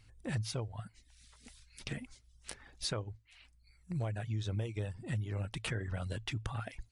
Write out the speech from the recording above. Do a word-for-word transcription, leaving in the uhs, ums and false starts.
and so on. Okay, so why not use omega, and you don't have to carry around that two pi.